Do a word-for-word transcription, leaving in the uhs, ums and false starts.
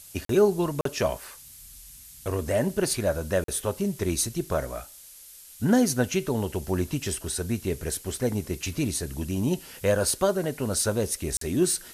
Михаил Горбачов, роден през хиляда деветстотин тридесет и първа. Най-значителното политическо събитие през последните четиридесет години е разпадането на Съветския съюз